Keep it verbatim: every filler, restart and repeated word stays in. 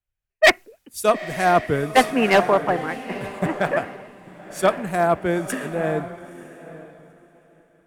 Something happens. That's me, no foreplay, Mark. Something happens, and then